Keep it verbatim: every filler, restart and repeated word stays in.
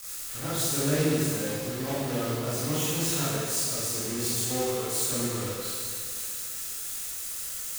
Perhaps the ladies there would not know as much of his habits as the recent walker at Stoneworks.